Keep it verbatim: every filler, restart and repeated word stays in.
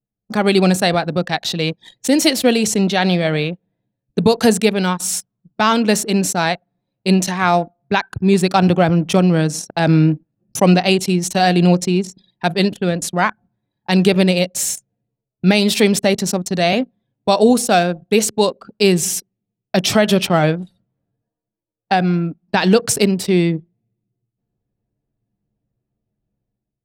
I really want to say about the book, actually. Since its release in January, the book has given us boundless insight into how Black music underground genres um, from the eighties to early noughties have influenced rap and given it its mainstream status of today. But also, this book is a treasure trove um, that looks into